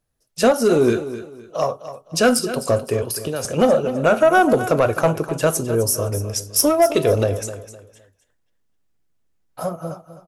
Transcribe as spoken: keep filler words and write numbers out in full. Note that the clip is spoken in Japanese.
ジャズ、あ、ジャズとかってお好きなんですか？なんか、ララランドも多分あれ監督ジャズの要素あるんです。そういうわけではないですか？あ、あ、